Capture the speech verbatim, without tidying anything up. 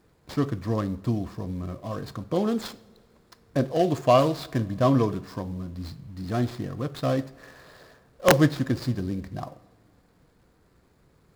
circuit drawing tool from uh, R S Components, and all the files can be downloaded from uh, the DesignShare website, of which you can see the link now.